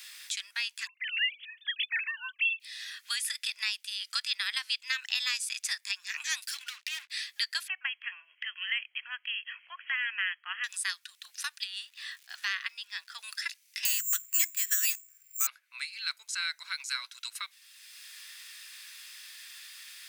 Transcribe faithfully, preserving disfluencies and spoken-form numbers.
chuyến bay thẳng. Với sự kiện này thì có thể nói là Vietnam Airlines sẽ trở thành hãng hàng không đầu tiên được cấp phép bay thẳng thường lệ đến Hoa Kỳ, quốc gia mà có hàng rào thủ tục pháp lý và an ninh hàng không khắt khe bậc nhất thế giới. Vâng, Mỹ là quốc gia có hàng rào thủ tục pháp